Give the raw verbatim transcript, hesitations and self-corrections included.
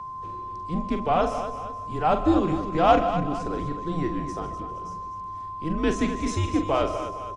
इनके पास इरादे और इख्तियार की वो सलाहियत नहीं है जो इंसान के पास। इनमें से किसी के पास